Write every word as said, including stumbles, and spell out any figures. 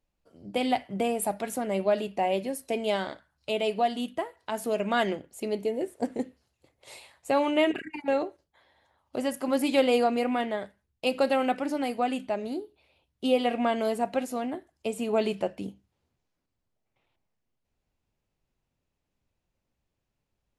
de, la, de esa persona igualita a ellos tenía, era igualita a su hermano, ¿sí me entiendes? O sea, un enredo. O sea, es como si yo le digo a mi hermana, encontrar una persona igualita a mí y el hermano de esa persona es igualita a ti.